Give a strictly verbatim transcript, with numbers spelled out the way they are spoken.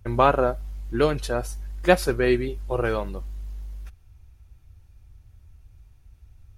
En barra, lonchas, clase baby o redondo.